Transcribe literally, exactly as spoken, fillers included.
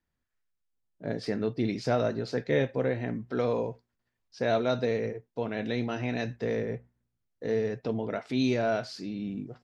eh, siendo utilizada. Yo sé que, por ejemplo, se habla de ponerle imágenes de eh, tomografías y